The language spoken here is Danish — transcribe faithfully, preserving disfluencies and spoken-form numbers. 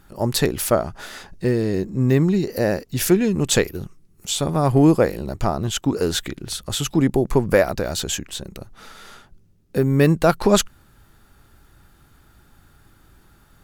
omtalt før, øh, nemlig at ifølge notatet, så var hovedreglen, at parrene skulle adskilles, og så skulle de bo på hver deres asylcenter. Men der kunne også